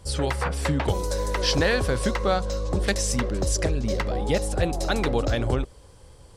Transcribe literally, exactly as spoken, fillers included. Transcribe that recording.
zur Verfügung. Schnell, verfügbar und flexibel skalierbar. Jetzt ein Angebot einholen.